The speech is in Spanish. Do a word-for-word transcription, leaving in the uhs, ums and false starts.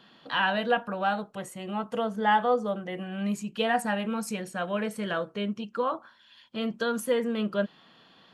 haberla probado pues en otros lados donde ni siquiera sabemos si el sabor es el auténtico. Entonces me encontré